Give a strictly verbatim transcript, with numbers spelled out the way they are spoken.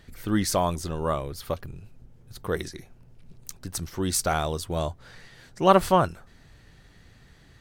three songs in a row. It's fucking, it's crazy. Did some freestyle as well. It's a lot of fun.